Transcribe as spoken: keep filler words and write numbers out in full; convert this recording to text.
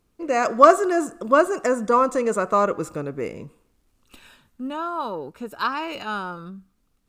That wasn't as wasn't as daunting as I thought it was going to be. No, because I um